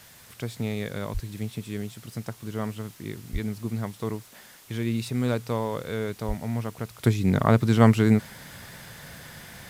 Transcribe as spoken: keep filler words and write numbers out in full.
wcześniej o tych dziewięćdziesięciu dziewięciu procentach podejrzewam, że jeden z głównych autorów, jeżeli się mylę, to, to może akurat ktoś inny, ale podejrzewam, że